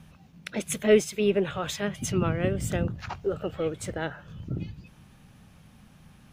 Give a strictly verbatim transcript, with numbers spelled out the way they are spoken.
It's supposed to be even hotter tomorrow, so looking forward to that.